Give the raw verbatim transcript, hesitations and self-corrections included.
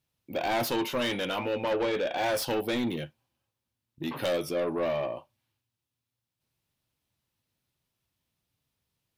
the asshole train, and I'm on my way to Assholevania because of uh